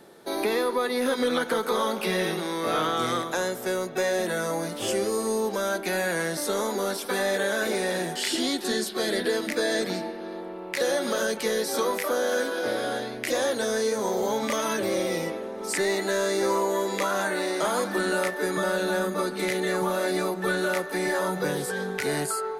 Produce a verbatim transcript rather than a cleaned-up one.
Get your body humming like a conch. Yeah, I feel better with you, my girl, so much better, yeah. She tastes better than Betty. Damn, my girl, so fine. Yeah, now you want money. Say now you want money. I'll pull up in my Lamborghini while you pull up in your Benz. Yes,